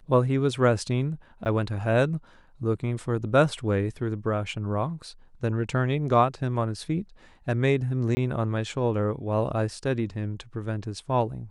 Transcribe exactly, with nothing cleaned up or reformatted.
While he was resting, I went ahead, looking for the best way through the brush and rocks, then returning, got him on his feet, and made him lean on my shoulder while I steadied him to prevent his falling.